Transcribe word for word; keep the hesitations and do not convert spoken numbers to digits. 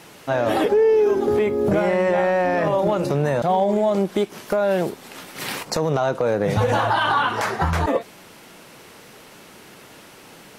빛깔 정원 좋네요. 정원 빛깔 저분 나갈 거예요. 네.